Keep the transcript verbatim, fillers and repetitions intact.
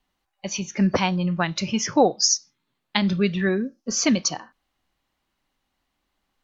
as his companion went to his horse, and withdrew a scimitar.